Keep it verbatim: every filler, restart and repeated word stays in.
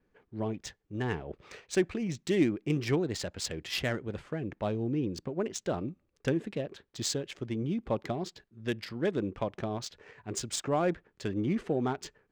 right now. So please do enjoy this episode, share it with a friend by all means. But when it's done, don't forget to search for the new podcast, The Driven Podcast, and subscribe to the new format,